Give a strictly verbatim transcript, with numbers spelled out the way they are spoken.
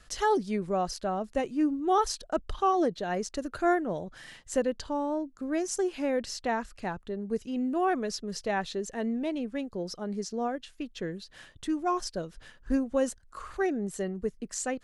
"Tell you, Rostov, that you must apologize to the colonel," said a tall, grizzly-haired staff captain with enormous mustaches and many wrinkles on his large features to Rostov, who was crimson with excitement.